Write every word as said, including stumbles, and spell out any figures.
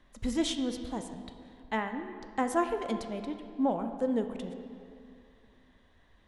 The position was pleasant, and, as I have intimated, more than lucrative.